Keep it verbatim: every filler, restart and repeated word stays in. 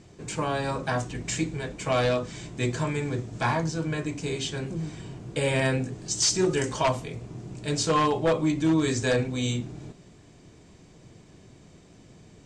trial after treatment trial. They come in with bags of medication, mm-hmm. and still they're coughing. And so what we do is then we